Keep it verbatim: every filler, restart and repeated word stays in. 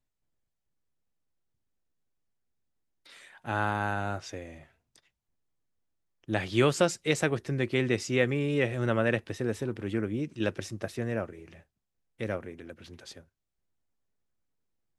Ah, sí. Las guiosas, esa cuestión de que él decía a mí es una manera especial de hacerlo, pero yo lo vi y la presentación era horrible. Era horrible la presentación.